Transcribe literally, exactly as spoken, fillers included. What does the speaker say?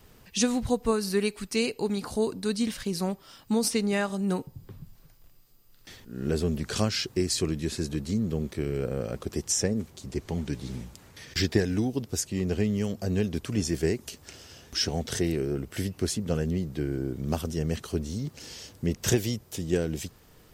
Je vous propose de l'écouter au micro d'Odile Frison, Monseigneur No. La zone du crash est sur le diocèse de Digne, donc euh, à côté de Seine, qui dépend de Digne. J'étais à Lourdes parce qu'il y a une réunion annuelle de tous les évêques. Je suis rentré euh, le plus vite possible dans la nuit de mardi à mercredi, mais très vite, il y a le